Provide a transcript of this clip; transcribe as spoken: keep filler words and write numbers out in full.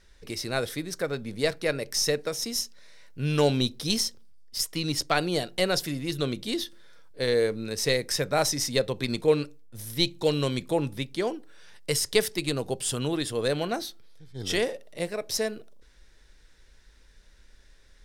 και οι συνάδελφοί της κατά τη διάρκεια εξέτασης νομικής στην Ισπανία. Ένας φοιτητής νομικής ε, σε εξετάσεις για το ποινικό δικονομικών δίκαιων σκέφτηκε ο Κοψονούρης ο δαίμονας και έγραψε